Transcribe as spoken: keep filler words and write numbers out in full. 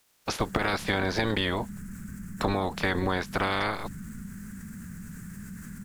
las operaciones en vivo, como que muestra